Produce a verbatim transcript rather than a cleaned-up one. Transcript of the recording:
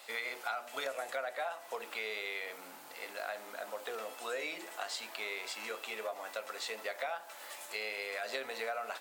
Eh, voy a arrancar acá porque el, al, al mortero no pude ir, así que si Dios quiere vamos a estar presentes acá. Eh, ayer me llegaron las